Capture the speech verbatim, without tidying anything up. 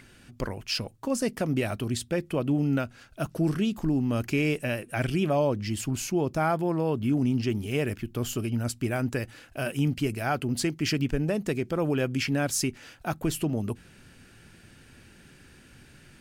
approccio. Cosa è cambiato rispetto ad un uh, curriculum che uh, arriva oggi sul suo tavolo di un ingegnere piuttosto che di un aspirante uh, impiegato, un semplice dipendente che però vuole avvicinarsi a questo mondo?